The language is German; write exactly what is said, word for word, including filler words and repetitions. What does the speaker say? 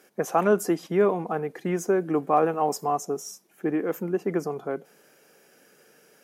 Es handelt sich hier um eine Krise globalen Ausmaßes für die öffentliche Gesundheit.